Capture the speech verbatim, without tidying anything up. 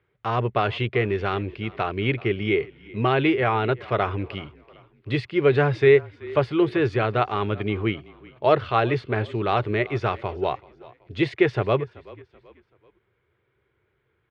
آبپاشی کے نظام کی تعمیر کے لیے مالی اعانت فراہم کی، جس کی وجہ سے فصلوں سے زیادہ آمدنی ہوئی اور خالص محصولات میں اضافہ ہوا، جس کے سبب